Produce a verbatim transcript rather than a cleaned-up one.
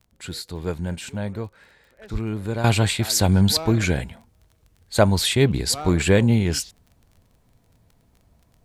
czysto wewnętrznego, który wyraża się w samym spojrzeniu. Samo z siebie spojrzenie jest